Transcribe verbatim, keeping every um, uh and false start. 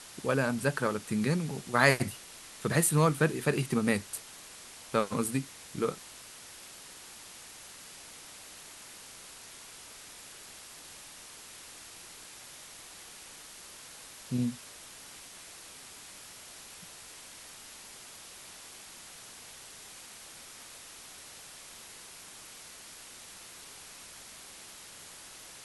ولا مذاكره ولا بتنجان وعادي. فبحس ان هو الفرق فرق اهتمامات. فاهم قصدي؟ لا. مم.